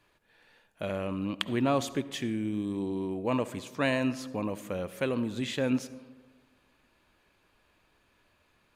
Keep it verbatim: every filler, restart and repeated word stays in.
Um, we now speak to one of his friends, one of uh, fellow musicians.